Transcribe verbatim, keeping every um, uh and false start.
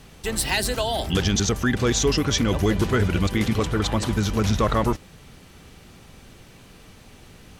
Legends has it all. Legends is a free-to-play social casino. Void where prohibited. Must be eighteen plus. Play responsibly. Visit legends dot com.